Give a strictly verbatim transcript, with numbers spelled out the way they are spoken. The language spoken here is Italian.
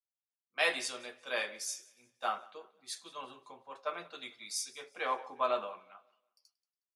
Madison e Travis, intanto, discutono sul comportamento di Chris che preoccupa la donna.